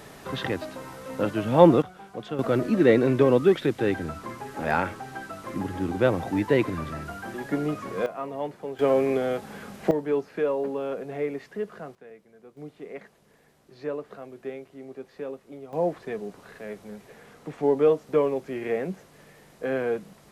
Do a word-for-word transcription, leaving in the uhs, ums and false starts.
geschetst. Dat is dus handig, want zo kan iedereen een Donald Duck strip tekenen. Nou ja, je moet natuurlijk wel een goede tekenaar zijn. Je kunt niet uh, aan de hand van zo'n uh, voorbeeldvel uh, een hele strip gaan tekenen. Dat moet je echt zelf gaan bedenken. Je moet het zelf in je hoofd hebben op een gegeven moment. Bijvoorbeeld Donald die rent. Uh,